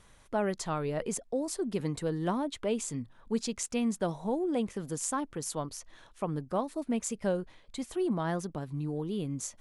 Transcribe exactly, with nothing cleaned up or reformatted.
Barataria is also given to a large basin which extends the whole length of the cypress swamps from the Gulf of Mexico to three miles above New Orleans.